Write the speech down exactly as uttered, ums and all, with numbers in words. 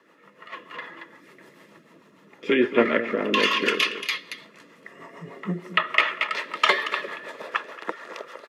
So you spend extra on to make sure.